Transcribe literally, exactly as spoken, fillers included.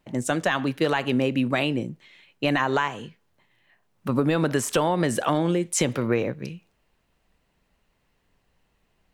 And sometimes we feel like it may be raining in our life. But remember, the storm is only temporary.